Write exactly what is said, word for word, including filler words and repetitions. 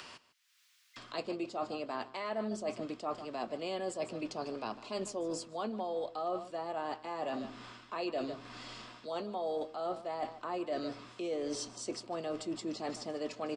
I can be talking about atoms, I can be talking about bananas, I can be talking about pencils. One mole of that uh, atom, item, one mole of that item is six point zero two two times ten to the twenty